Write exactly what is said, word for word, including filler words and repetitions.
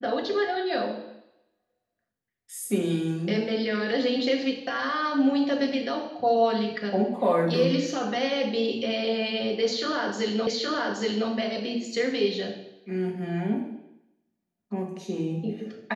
da última reunião. Sim. É melhor a gente evitar muita bebida alcoólica. Concordo. E ele só bebe é, destilados, ele não destilados, ele não bebe cerveja. Uhum. Ok.